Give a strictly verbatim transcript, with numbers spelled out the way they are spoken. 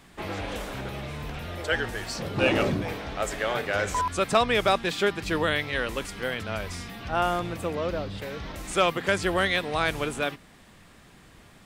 Tiger face. There you go. How's it going, guys? So tell me about this shirt that you're wearing here. It looks very nice. Um, it's a loadout shirt. So because you're wearing it in line, what does that mean?